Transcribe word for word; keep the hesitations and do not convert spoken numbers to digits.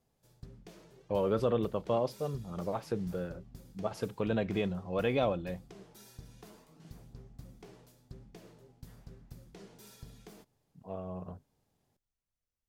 هو جزر اللي طفاه اصلا؟ انا بحسب بحسب كلنا جرينا، هو رجع ولا ايه؟ اه.